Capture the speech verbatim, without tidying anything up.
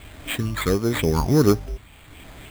service or order.